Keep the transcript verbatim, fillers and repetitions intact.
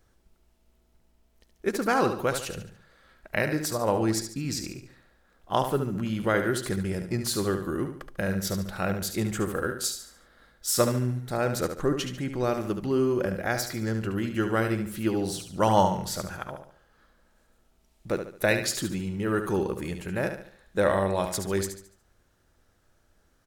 It's a valid question, and it's not always easy. Often we writers can be an insular group, and sometimes introverts. Sometimes approaching people out of the blue and asking them to read your writing feels wrong somehow. But thanks to the miracle of the internet, there are lots of ways